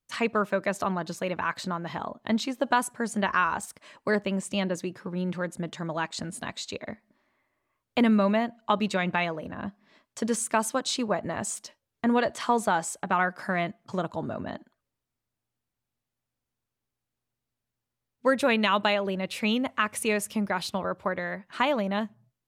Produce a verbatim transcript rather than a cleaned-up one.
hyper-focused on legislative action on the Hill, and she's the best person to ask where things stand as we careen towards midterm elections next year. In a moment, I'll be joined by Elena to discuss what she witnessed and what it tells us about our current political moment. We're joined now by Elena Treen, Axios congressional reporter. Hi, Elena.